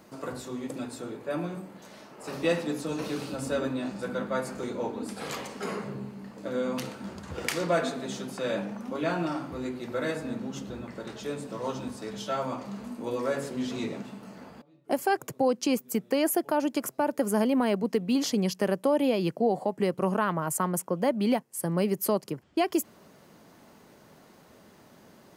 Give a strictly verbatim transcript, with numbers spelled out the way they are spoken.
Працюють над цією темою. Це п'ять відсотків населення Закарпатської області. Ви бачите, що це Поляна, Великий Березний, Буштино, Перечин, Сторожниця, Іршава, Воловець, Міжгір'я. Ефект по очистці Тиси, кажуть експерти, взагалі має бути більший, ніж територія, яку охоплює програма, а саме складе біля семи відсотків. Якість